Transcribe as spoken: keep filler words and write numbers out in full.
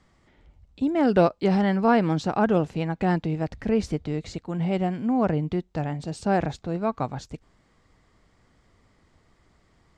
Imeldo ja hänen vaimonsa Adolfina kääntyivät kristityiksi, kun heidän nuorin tyttärensä sairastui vakavasti.